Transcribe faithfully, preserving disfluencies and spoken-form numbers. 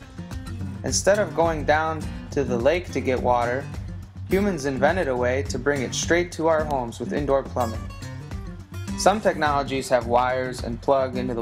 Instead of going down to the lake to get water, humans invented a way to bring it straight to our homes with indoor plumbing. Some technologies have wires and plug into the